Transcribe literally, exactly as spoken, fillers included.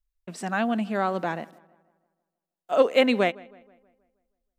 And I want to hear all about it. Oh, anyway.